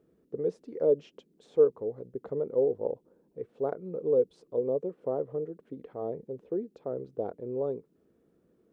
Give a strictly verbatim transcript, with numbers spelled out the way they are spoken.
The misty-edged circle had become an oval, a flattened ellipse another five hundred feet high and three times that in length.